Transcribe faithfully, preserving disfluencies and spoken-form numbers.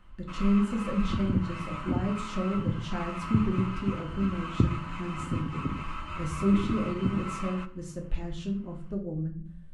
The chances and changes of life show the transferability of emotion constantly, associating itself with the passion of the woman